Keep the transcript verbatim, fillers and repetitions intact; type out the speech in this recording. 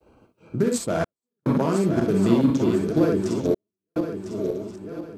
This fact, combined with the need to replace